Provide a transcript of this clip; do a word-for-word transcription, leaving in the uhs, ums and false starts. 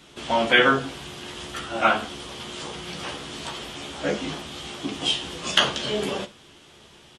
All in favor? Aye. Thank you.